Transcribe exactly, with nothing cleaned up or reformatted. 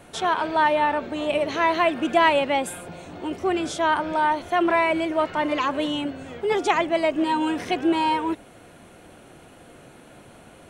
إن شاء الله يا ربي هاي هاي البداية بس، ونكون إن شاء الله ثمرة للوطن العظيم، ونرجع لبلدنا ونخدمه.